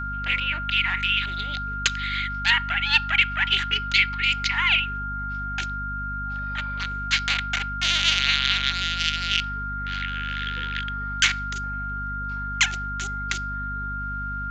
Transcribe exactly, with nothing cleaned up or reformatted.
बड़ी की रानी हूँ, मैं बड़ी बड़ी बड़ी बिल्ली बुरी जाए।